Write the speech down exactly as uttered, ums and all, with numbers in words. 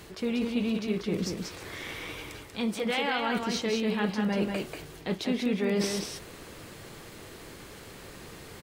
Tutti Frutti tutus. And today I'd like to show you how to make a tutu dress